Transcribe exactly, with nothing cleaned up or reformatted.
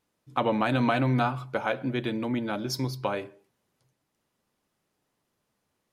Aber meiner Meinung nach behalten wir den Nominalismus bei.